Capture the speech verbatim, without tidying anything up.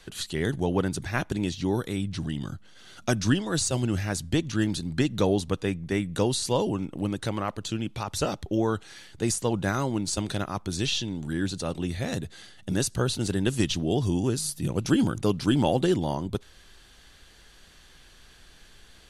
scared? Well, what ends up happening is you're a dreamer. A dreamer is someone who has big dreams and big goals, but they they go slow when, when the coming opportunity pops up, or they slow down when some kind of opposition rears its ugly head. And this person is an individual who is, you know, a dreamer. They'll dream all day long, but